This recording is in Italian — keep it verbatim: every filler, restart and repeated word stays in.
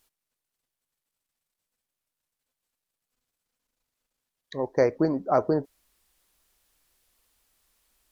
Ok, quindi, ah, quindi